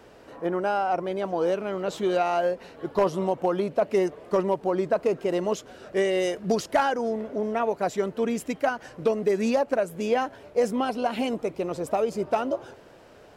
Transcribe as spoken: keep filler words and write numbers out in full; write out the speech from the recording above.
En una Armenia moderna, en una ciudad cosmopolita que, cosmopolita que queremos eh, buscar un, una vocación turística donde día tras día es más la gente que nos está visitando.